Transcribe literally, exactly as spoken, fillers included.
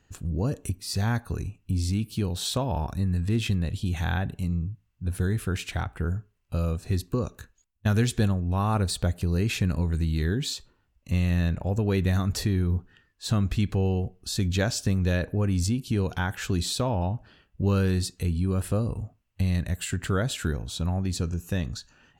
what exactly Ezekiel saw in the vision that he had in the very first chapter of his book. Now, there's been a lot of speculation over the years, and all the way down to some people suggesting that what Ezekiel actually saw was a U F O and extraterrestrials and all these other things.